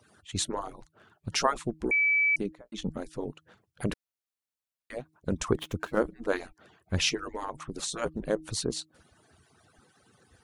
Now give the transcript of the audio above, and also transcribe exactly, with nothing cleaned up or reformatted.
She smiled, a trifle broad the occasion, I thought, and and twitched a curtain there, as she remarked with a certain emphasis,